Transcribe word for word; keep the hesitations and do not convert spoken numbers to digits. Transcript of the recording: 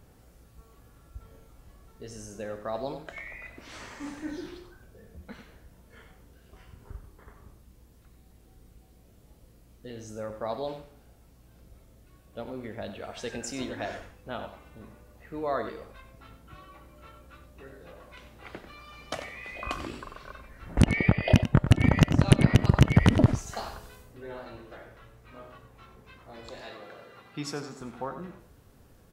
This is their problem. Is there a problem? Don't move your head, Josh. They can see your head. No. Who are you? Stop. Stop. You're not in the frame. No. I'm just going to add you a letter. He says it's important?